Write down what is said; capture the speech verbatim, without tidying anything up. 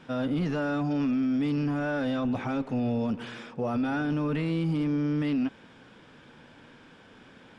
إذا هم منها يضحكون وما نريهم من